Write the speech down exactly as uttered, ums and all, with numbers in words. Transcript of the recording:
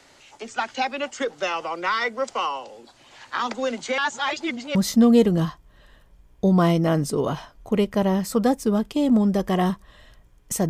It's like tapping a trip valve on Niagara Falls. I'll go in and jazz ice cream. 押しのげるが、お前なんぞはこれから育つ若えもんだから、定